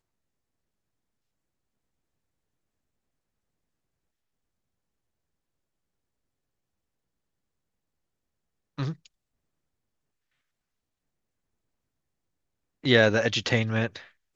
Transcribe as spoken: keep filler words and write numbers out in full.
Mhm. Yeah, the edutainment.